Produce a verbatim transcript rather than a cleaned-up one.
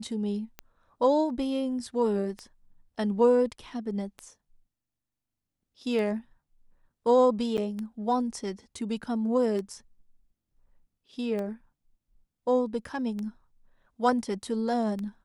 to me, all beings words and word cabinets. Here, all being wanted to become words. Here, all becoming wanted to learn